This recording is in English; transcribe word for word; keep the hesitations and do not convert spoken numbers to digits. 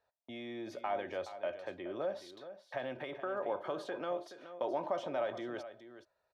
use either just a to-do list, pen and paper, or post-it notes. But one question that I do receive